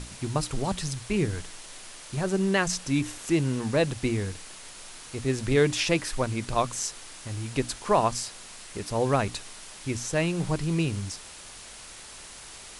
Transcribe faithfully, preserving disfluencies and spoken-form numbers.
You must watch his beard. He has a nasty, thin, red beard. If his beard shakes when he talks, and he gets cross, it's all right. He is saying what he means.